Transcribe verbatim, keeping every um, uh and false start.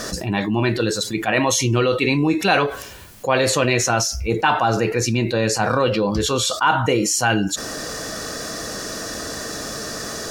En algún momento les explicaremos, si no lo tienen muy claro, cuáles son esas etapas de crecimiento y desarrollo, esos updates al